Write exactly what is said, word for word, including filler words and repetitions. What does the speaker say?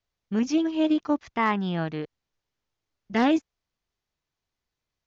無人ヘリコプターによる。大